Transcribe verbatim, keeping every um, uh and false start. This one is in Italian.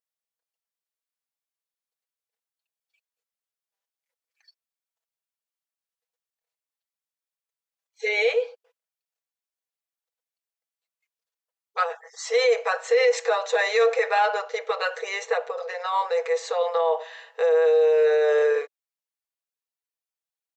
Sì? Ma sì, pazzesco, cioè io che vado tipo da Trieste a Pordenone, che sono eh,